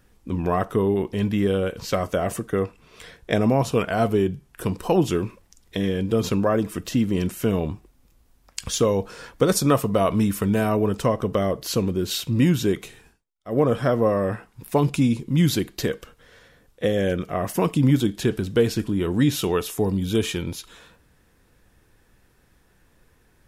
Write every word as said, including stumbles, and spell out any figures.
Morocco, India, South Africa. And I'm also an avid composer and done some writing for T V and film. So, but that's enough about me for now. I want to talk about some of this music. I want to have our funky music tip. And our funky music tip is basically a resource for musicians.